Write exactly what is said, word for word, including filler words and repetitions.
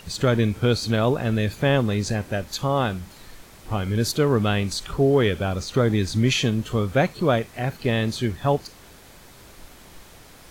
Australian personnel and their families at that time. The Prime Minister remains coy about Australia's mission to evacuate Afghans who helped